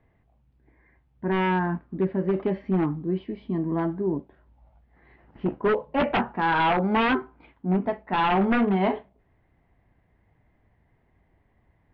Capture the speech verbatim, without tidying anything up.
Pra poder fazer aqui assim, ó, duas xuxinhas do lado do outro. Ficou, epa, calma, muita calma, né?